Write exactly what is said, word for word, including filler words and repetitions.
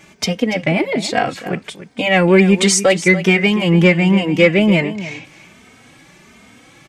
taken advantage of, which, you know, where you just like you're giving and giving and giving and